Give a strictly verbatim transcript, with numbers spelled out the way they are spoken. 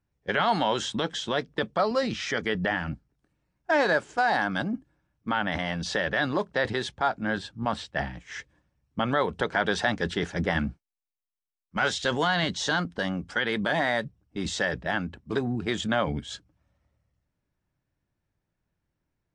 It almost looks like the police shook it down." "Hey, the fireman," Monahan said, and looked at his partner's mustache. Monroe took out his handkerchief again. "Must have wanted something pretty bad," he said, and blew his nose.